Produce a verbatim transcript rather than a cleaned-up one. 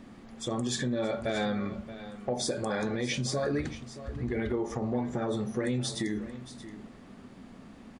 So I'm just going to um, offset my animation slightly. I'm going to go from one thousand frames to